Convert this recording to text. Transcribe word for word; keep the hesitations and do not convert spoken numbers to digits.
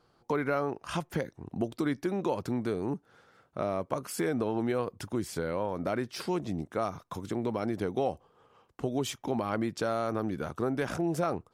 거리랑 핫팩, 목도리 뜬 거 등등 아, 박스에 넣으며 듣고 있어요. 날이 추워지니까 걱정도 많이 되고 보고 싶고 마음이 짠합니다. 그런데 항상